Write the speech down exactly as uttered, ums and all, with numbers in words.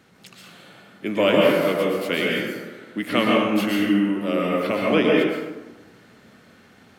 In life of faith, we come to uh, come late.